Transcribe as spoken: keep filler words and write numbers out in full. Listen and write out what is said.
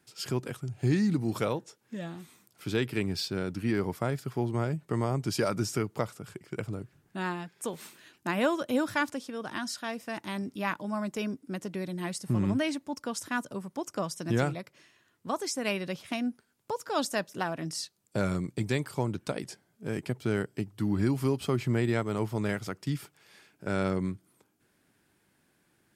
Dat scheelt echt een heleboel geld. Ja. Verzekering is uh, drie euro vijftig volgens mij per maand. Dus ja, dat is toch prachtig. Ik vind het echt leuk. Ah, tof. Nou, heel, heel gaaf dat je wilde aanschuiven. En ja, om maar meteen met de deur in huis te vallen. Mm. Want deze podcast gaat over podcasten natuurlijk. Ja. Wat is de reden dat je geen podcast hebt, Laurens? Um, ik denk gewoon de tijd. Uh, ik, heb er, ik doe heel veel op social media. Ben overal nergens actief. Um,